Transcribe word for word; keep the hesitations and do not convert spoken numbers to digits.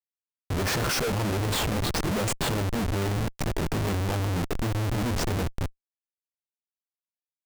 Le chercheur en neurosciences Sébastien Bouvet s'était également